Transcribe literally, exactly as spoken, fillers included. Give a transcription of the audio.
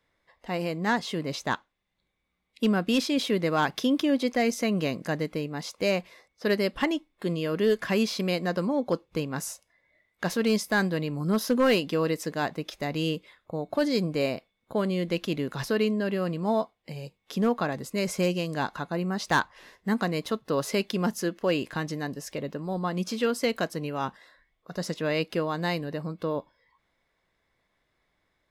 大変な州でした。今 ビーシー 州では緊急事態宣言が出ていまして、それでパニックによる買い占めなども起こっています。ガソリンスタンドにものすごい行列ができたり、こう個人で購入できるガソリンの量にも、えー、昨日からですね、制限がかかりました。なんかね、ちょっと世紀末っぽい感じなんですけれども、まあ日常生活には私たちは影響はないので、本当